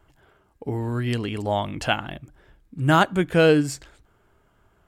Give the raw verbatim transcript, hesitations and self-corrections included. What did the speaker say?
really long time. Not because